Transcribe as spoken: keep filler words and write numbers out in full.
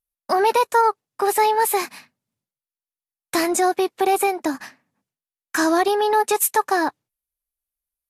おめでとうございます。誕生日プレゼント、変わり身の術とか、